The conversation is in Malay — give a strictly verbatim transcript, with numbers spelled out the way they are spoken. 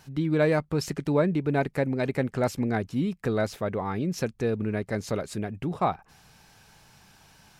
Di wilayah Persekutuan dibenarkan mengadakan kelas mengaji, kelas fardu ain serta menunaikan solat sunat duha.